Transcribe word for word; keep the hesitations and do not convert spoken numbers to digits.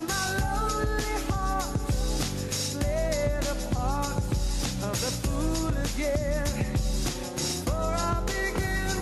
My lonely heart played a part of the fool again.